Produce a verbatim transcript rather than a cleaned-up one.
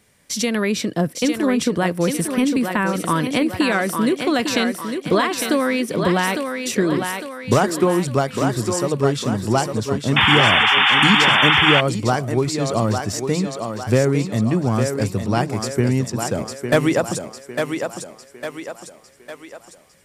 generation of influential Black voices can be found on N P R's new collection, Black Stories, Black Truths. Black Stories, Black Truths is a celebration of blackness from N P R. Each of N P R's Black voices are as distinct, varied, and nuanced as the Black experience itself. Every episode, every episode, every episode, every episode.